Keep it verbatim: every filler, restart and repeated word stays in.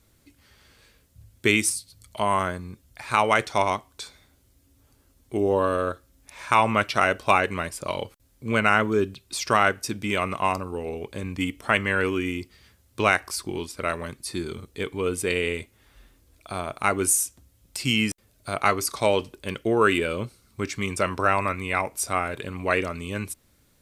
based on how I talked or how much I applied myself. When I would strive to be on the honor roll in the primarily black schools that I went to, it was a, uh, I was teased, uh, I was called an Oreo, which means I'm brown on the outside and white on the inside.